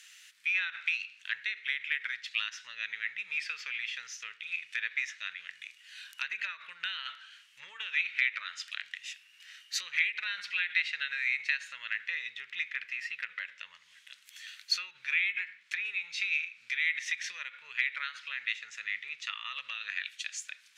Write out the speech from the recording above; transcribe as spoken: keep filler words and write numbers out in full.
PRP అంటే platelet rich plasma కానివ్వండి, మీసో solutions తోటి థెరపీస్ కానివ్వండి. అది కాకుండా మూడోది hair transplantation. So hair transplantation అనేది ఏం చేస్తామనంటే జుట్లు ఇక్కడ తీసి ఇక్కడ పెడతాం అనమాట. సో గ్రేడ్ త్రీ నుంచి గ్రేడ్ సిక్స్ వరకు హెయిర్ ట్రాన్స్ప్లాంటేషన్స్ అనేటివి చాలా బాగా హెల్ప్ చేస్తాయి.